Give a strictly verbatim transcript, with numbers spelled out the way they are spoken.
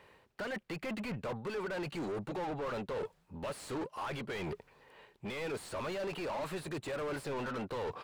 తన టికెట్కి డబ్బులు ఇవ్వడానికి ఒప్పుకోకపోవడంతో బస్సు ఆగిపోయింది. నేను సమయానికి ఆఫీసుకు చేరవలసి ఉండడంతో